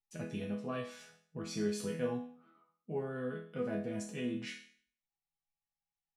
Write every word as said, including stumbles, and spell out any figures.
at the end of life, or seriously ill, or of advanced age.